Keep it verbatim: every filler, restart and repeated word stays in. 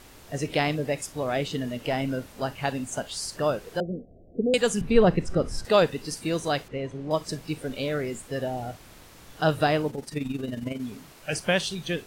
as a game of exploration and a game of like having such scope. It doesn't, to me, it doesn't feel like it's got scope. It just feels like there's lots of different areas that are available to you in a menu. Especially just